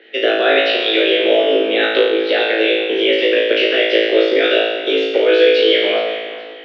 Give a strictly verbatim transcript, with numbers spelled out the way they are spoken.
Добавить в нее лимон, мяту, ягоды. Если предпочитаете вкус меда, используйте его.